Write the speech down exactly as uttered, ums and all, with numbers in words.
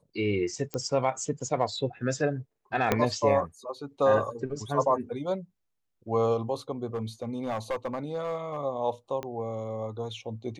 إيه ستة سبعة ستة سبعة الصبح مثلا. أنا عن انا نفسي الساعه يعني الساعه أنا ستة كنت بصحى و7 مثلا. تقريبا، والباص كان بيبقى مستنيني على الساعه تمانية، افطر واجهز شنطتي